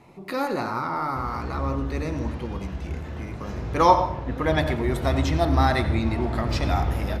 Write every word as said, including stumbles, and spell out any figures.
La, la valuterei molto volentieri, però il problema è che voglio stare vicino al mare, quindi Luca non ce l'ha.